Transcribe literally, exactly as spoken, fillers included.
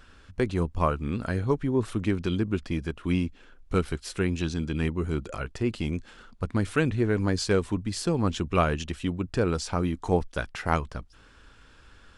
Beg your pardon, I hope you will forgive the liberty that we, perfect strangers in the neighborhood, are taking, but my friend here and myself would be so much obliged if you would tell us how you caught that trout up.